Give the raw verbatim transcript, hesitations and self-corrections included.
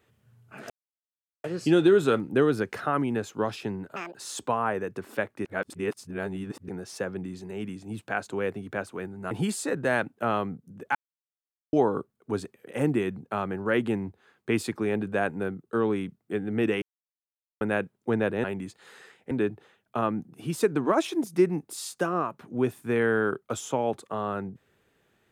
I just, you know, there was a there was a communist Russian uh, spy that defected in the seventies and eighties, and he's passed away. I think he passed away in the nineties. He said that um, the war was ended, um, and Reagan basically ended that in the early, in the mid eighties, when that when that nineties ended. Um, he said the Russians didn't stop with their assault on